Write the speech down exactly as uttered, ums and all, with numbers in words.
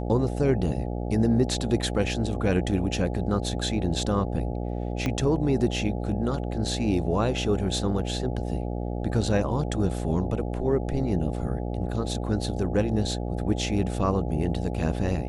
On the third day, in the midst of expressions of gratitude which I could not succeed in stopping, she told me that she could not conceive why I showed her so much sympathy, because I ought to have formed but a poor opinion of her in consequence of the readiness with which she had followed me into the cafe.